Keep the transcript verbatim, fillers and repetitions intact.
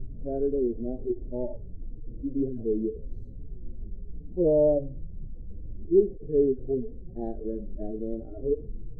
Saturday is not his fault. Y día de ellos. Um, please prepare your points at Red Tag, man. I hope